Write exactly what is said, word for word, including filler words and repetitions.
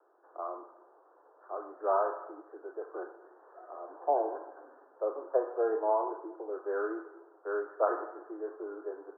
Um, how you drive to each of the different um, homes. Doesn't take very long. The people are very, very excited to see your food and to